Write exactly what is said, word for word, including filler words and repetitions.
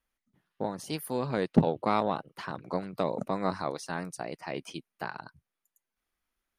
黃師傅去土瓜灣譚公道幫個後生仔睇跌打